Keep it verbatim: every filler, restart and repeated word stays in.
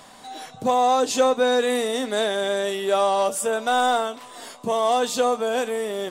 پاشو بریم ای یاسمن، پاشو بریم